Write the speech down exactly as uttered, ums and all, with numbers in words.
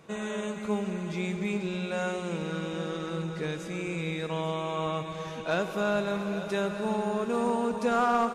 منكم جبلا كثيرا أفلم تكونوا تعقلون